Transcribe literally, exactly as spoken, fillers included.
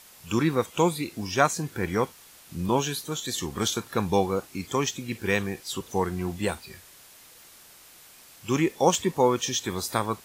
Дори в този ужасен период множества ще се обръщат към Бога и Той ще ги приеме с отворени обятия. Дори още повече ще въстават